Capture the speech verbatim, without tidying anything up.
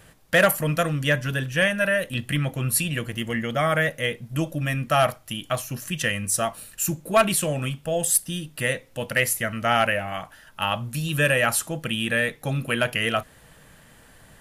Per affrontare un viaggio del genere, il primo consiglio che ti voglio dare è documentarti a sufficienza su quali sono i posti che potresti andare a, a vivere e a scoprire con quella che è la